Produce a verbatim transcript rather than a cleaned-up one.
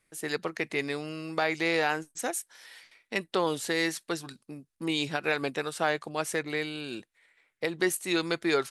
hacerle porque tiene un baile de danzas. Entonces, pues mm, mi hija realmente no sabe cómo hacerle el, el vestido, me pidió el